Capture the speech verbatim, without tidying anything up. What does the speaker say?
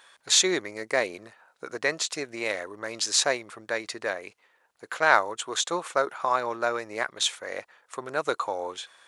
Assuming, again, that the density of the air remains the same from day to day, the clouds will still float high or low in the atmosphere from another cause.